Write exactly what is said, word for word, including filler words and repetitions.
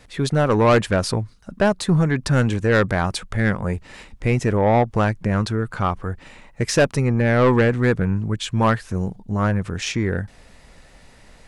She was not a large vessel, about two hundred tons or thereabouts apparently, painted all black down to her copper, excepting a narrow red ribbon which marked the line of her sheer.